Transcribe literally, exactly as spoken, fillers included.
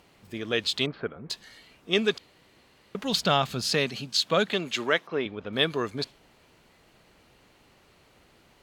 the alleged incident. In the Liberal staffer said he'd spoken directly with a member of Mister